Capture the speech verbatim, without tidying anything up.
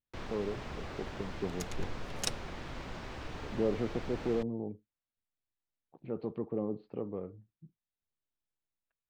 Parou, tá ficando com você. Agora já tô procurando, já tô procurando outro trabalho.